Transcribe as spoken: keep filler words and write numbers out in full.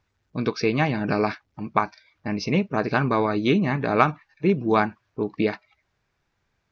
Untuk C-nya yang adalah empat. Dan di sini perhatikan bahwa Y-nya dalam ribuan rupiah.